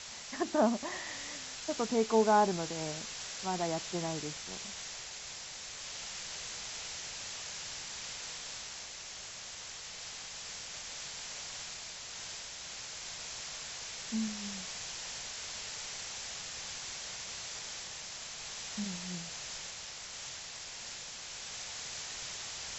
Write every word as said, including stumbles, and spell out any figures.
ちょっと、ちょっと抵抗があるので、まだやってないですね。うん。うんうん。